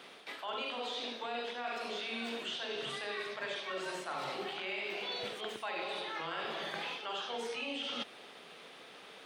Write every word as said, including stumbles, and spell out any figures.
Ao nível dos cinco anos já atingiu os cem por cento de pré-escolarização, o que é um feito, não é? Nós conseguimos